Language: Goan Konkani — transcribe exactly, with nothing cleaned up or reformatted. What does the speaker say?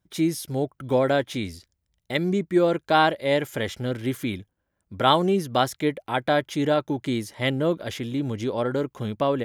चीज स्मोक्ड गौडा चीज, Ambi Pur car air freshener refill, brownies basket आटा चिरा कुकीज हे नग आशिल्ली म्हजी ऑर्डर खंय पावल्या?